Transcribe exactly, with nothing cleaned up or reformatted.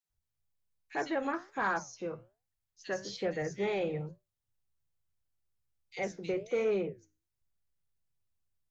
Cadê uma fácil? Você assistia desenho? S B T?